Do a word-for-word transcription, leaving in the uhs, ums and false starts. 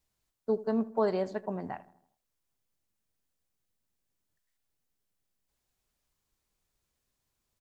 ¿Tú qué me podrías recomendar?